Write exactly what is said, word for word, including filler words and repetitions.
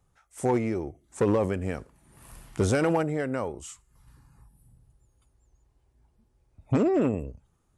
for you for loving him? Does anyone here knows? Hmm.